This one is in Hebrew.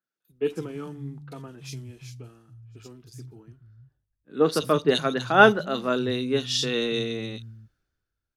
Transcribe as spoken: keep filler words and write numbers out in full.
בעצם היום כמה אנשים יש ששומעים את הסיפורים? לא ספרתי אחד אחד, אבל יש